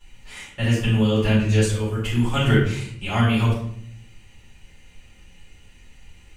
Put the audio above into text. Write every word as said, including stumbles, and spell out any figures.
That has been whittled down to just over two hundred. The Army hopes